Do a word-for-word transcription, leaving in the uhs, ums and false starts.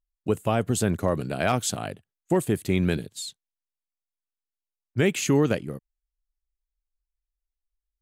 with five percent carbon dioxide for fifteen minutes. Make sure that your